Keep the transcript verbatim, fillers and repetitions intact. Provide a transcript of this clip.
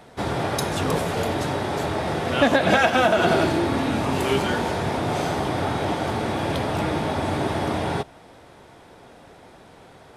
It's your fault. No. Loser.